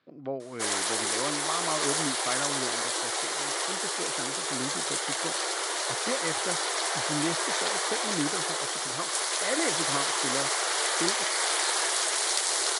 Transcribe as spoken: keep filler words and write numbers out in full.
Hvor, øh, hvor vi laver en meget, meget åbenlys fejlaflevering, der kan ske en kæmpe stor chance for Lyngby på et tidspunkt. Og derefter, i de næste så er det fem minutter, så F C København, alle F C Københavns spillere spiller